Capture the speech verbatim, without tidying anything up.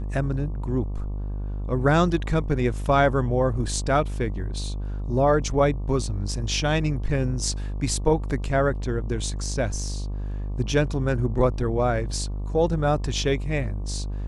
eminent group, a rounded company of five or more whose stout figures, large white bosoms, and shining pins bespoke the character of their success. The gentlemen who brought their wives called him out to shake hands,